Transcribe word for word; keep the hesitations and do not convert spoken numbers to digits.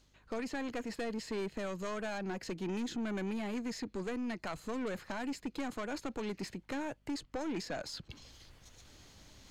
Χωρίς άλλη καθυστέρηση, Θεοδώρα, να ξεκινήσουμε με μια είδηση που δεν είναι καθόλου ευχάριστη και αφορά στα πολιτιστικά της πόλης σας.